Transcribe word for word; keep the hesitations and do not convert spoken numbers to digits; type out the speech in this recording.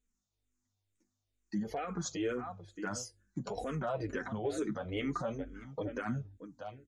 Die Gefahr bestehe, dass Hypochonder die Diagnose übernehmen können und dann und dann